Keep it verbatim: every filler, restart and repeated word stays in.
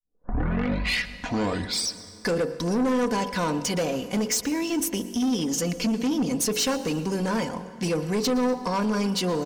Price. Go to Blue Nile dot com today and experience the ease and convenience of shopping Blue Nile, the original online jeweler.